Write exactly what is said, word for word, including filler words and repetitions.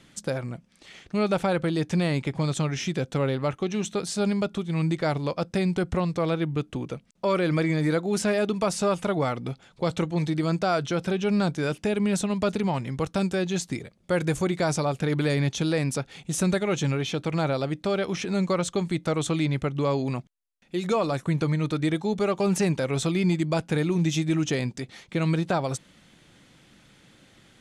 esterne. Nulla da fare per gli etnei che, quando sono riusciti a trovare il varco giusto, si sono imbattuti in un di Carlo attento e pronto alla ribattuta. Ora il Marine di Ragusa è ad un passo dal traguardo. Quattro punti di vantaggio a tre giornate dal termine sono un patrimonio importante da gestire. Perde fuori casa l'Alta Iblea in eccellenza. Il Santa Croce non riesce a tornare alla vittoria, uscendo ancora sconfitto a Rosolini per due a uno. Il gol al quinto minuto di recupero consente a Rosolini di battere l'undici di Lucenti, che non meritava la